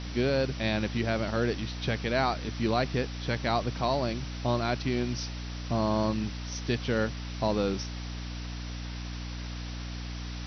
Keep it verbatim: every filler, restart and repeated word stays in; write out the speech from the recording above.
good. And if you haven't heard it, you should check it out. If you like it, check out The Calling on iTunes, on Stitcher, all those.